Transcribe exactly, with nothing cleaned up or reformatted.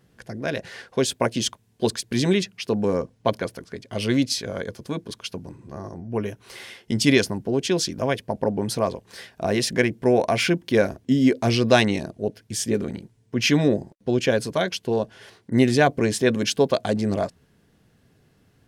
и так далее. Хочется практически плоскость приземлить, чтобы подкаст, так сказать, оживить этот выпуск, чтобы он более интересным получился. И давайте попробуем сразу. Если говорить про ошибки и ожидания от исследований, почему получается так, что нельзя происследовать что-то один раз?